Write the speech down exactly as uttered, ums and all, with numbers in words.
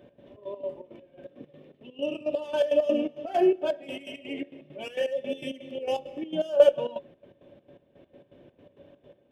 Ormai non sente di